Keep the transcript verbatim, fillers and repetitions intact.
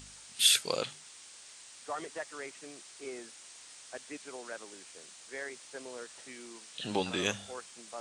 Squad. Garment decoration is a digital revolution, very similar to Bom dia. Uh,